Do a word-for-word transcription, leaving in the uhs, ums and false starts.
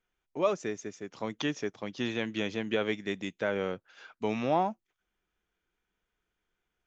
Ouais, c'est c'est- c'est tranquille, c'est tranquille. J'aime bien, j'aime bien avec des détails. euh. Bon, moi,